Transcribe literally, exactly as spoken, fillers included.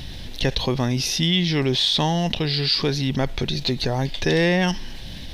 quatre-vingts ici, je le centre, je choisis ma police de caractère.